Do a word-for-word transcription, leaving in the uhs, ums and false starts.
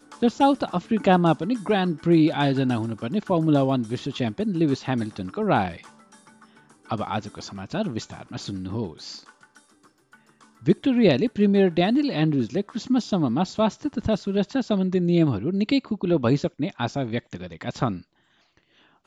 र south अफ्रिकामा पनि grand pre आयोजना हुनुपर्ने फर्मुला वन विश्व च्याम्पियन लुइस ह्यामिल्टनको राय। अब आजको समाचार विस्तारमा सुन्नुहोस्। भिक्टोरियाले प्रिमियर ड्यानियल एन्ड्रुजले क्रिसमससम्ममा स्वास्थ्य तथा सुरक्षा सम्बन्धी नियमहरू निकै खुकुलो भइसक्ने आशा व्यक्त गरेका छन्।